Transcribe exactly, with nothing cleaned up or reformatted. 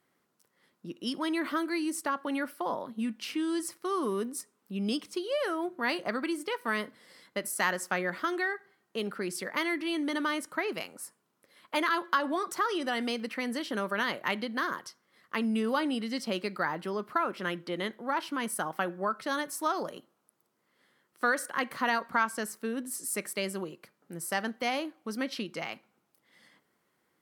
You eat when you're hungry, you stop when you're full. You choose foods unique to you, right? Everybody's different, that satisfy your hunger, increase your energy, and minimize cravings. And I, I won't tell you that I made the transition overnight. I did not. I knew I needed to take a gradual approach, and I didn't rush myself. I worked on it slowly. First, I cut out processed foods six days a week. And the seventh day was my cheat day.